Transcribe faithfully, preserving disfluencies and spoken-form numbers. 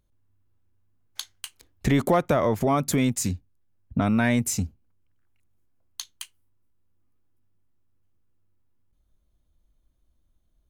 Three quarter of one twenty na ninety.